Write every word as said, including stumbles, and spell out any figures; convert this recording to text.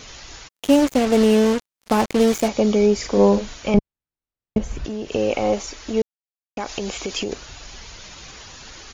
Kings Avenue, Bartley Secondary School, and S E A S Youth Institute.